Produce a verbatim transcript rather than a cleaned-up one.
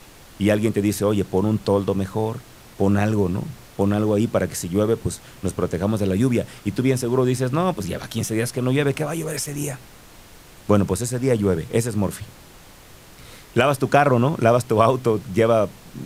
y alguien te dice, oye, pon un toldo mejor, pon algo, ¿no? Pon algo ahí para que si llueve, pues nos protejamos de la lluvia. Y tú bien seguro dices, no, pues lleva quince días que no llueve, ¿qué va a llover ese día? Bueno, pues ese día llueve, ese es Morphy. Lavas tu carro, ¿no? Lavas tu auto, lleva